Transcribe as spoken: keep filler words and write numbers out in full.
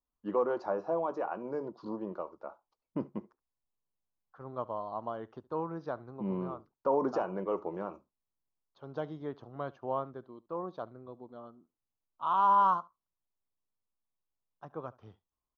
이거를 잘 사용하지 않는 그룹인가 보다. 그런가 봐. 아마 이렇게 떠오르지 않는 거 음, 보면 떠오르지 나 않는 걸 보면, 전자기기를 정말 좋아하는데도 떠오르지 않는 거 보면 아, 알 것 같아.